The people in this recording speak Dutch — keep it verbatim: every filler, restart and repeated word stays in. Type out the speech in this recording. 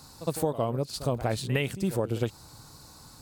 het voorkomen dat de stroomprijs negatief wordt. Dus dat